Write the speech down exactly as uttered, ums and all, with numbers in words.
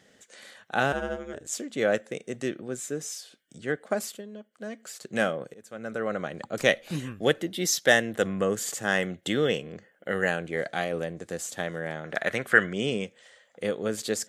Um, Sergio, I think it did, was this your question up next? No, it's another one of mine. Okay. Mm-hmm. What did you spend the most time doing around your island this time around? I think for me, it was just